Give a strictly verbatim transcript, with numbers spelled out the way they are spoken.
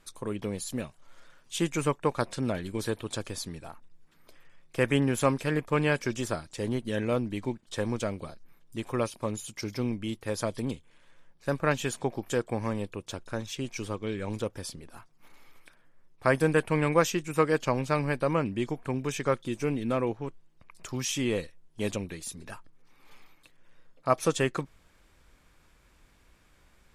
모스크로 이동했으며 시 주석도 같은 날 이곳에 도착했습니다. 게빈 뉴섬 캘리포니아 주지사, 제닛 옐런 미국 재무장관, 니콜라스 번스 주중 미 대사 등이 샌프란시스코 국제공항에 도착한 시 주석을 영접했습니다. 바이든 대통령과 시 주석의 정상회담은 미국 동부시각 기준 이날 오후 두 시에 예정돼 있습니다. 앞서 제이콥